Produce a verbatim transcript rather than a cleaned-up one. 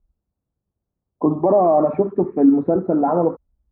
كزبرة انا شفته في المسلسل اللي عمله